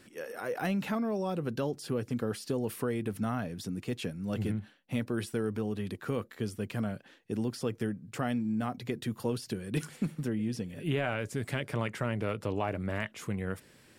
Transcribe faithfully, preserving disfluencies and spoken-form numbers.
I, I encounter a lot of adults who I think are still afraid of knives in the kitchen. Like mm-hmm. it hampers their ability to cook because they kind of – it looks like they're trying not to get too close to it. They're using it. Yeah, it's kind of, kind of like trying to, to light a match when you're